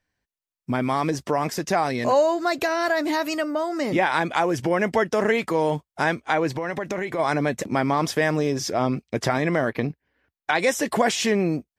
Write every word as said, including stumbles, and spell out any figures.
My mom is Bronx Italian. Oh, my God. I'm having a moment. Yeah, I'm, I was born in Puerto Rico. I'm, I was born in Puerto Rico, and I'm a, my mom's family is um, Italian-American. I guess the question